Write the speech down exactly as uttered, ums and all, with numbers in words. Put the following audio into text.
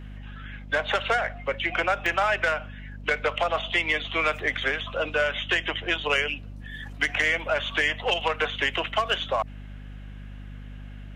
That's a fact. But you cannot deny that, that the Palestinians do not exist, and the state of Israel became a state over the state of Palestine.